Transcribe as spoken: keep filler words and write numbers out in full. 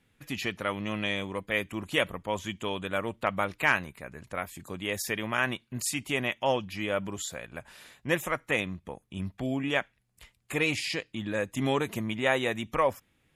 Tra Unione Europea e Turchia a proposito della rotta balcanica del traffico di esseri umani si tiene oggi a Bruxelles. Nel frattempo, in Puglia, cresce il timore che migliaia di profughi